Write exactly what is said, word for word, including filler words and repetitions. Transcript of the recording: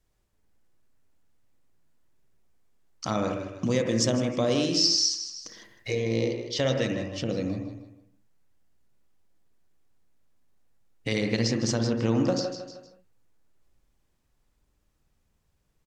A ver, voy a pensar mi país. Eh, ya lo tengo, ya lo tengo. Eh, ¿querés empezar a hacer preguntas?